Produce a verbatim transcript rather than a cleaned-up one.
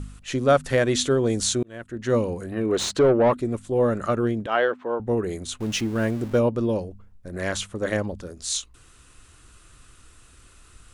She left Hattie Sterling soon after Joe, and he was still walking the floor and uttering dire forebodings when she rang the bell below and asked for the Hamiltons.